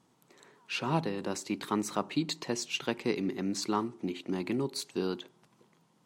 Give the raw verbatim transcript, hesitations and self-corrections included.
Schade, dass die Transrapid-Teststrecke im Emsland nicht mehr genutzt wird.